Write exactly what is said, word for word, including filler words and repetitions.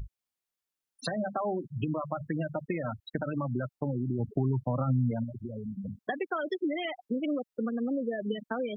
Saya nggak tahu jumlah pastinya, tapi ya sekitar lima belas sampai dua puluh orang yang dia ini. Tapi kalau itu sebenarnya mungkin buat teman-teman juga biar tahu ya,